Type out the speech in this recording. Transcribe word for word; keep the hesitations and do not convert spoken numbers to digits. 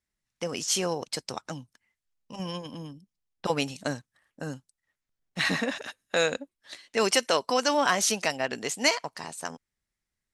でも一応、ちょっとは、うん。うんうんうん。遠目に。うん。うん。うん。でもちょっと子供は安心感があるんですね。お母さんも。